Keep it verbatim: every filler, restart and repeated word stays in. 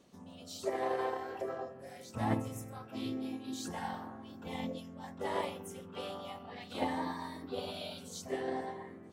Мечта, долго ждать исполнения, мечта. У меня не хватает терпения, моя мечта.